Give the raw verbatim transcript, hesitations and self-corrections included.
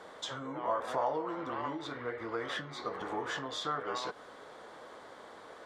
Two are following the rules and regulations of devotional service